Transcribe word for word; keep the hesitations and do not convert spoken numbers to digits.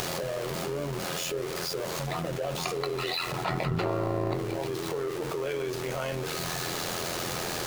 the room shake. So I'm going to dodge just a little bit. All these poor ukuleles behind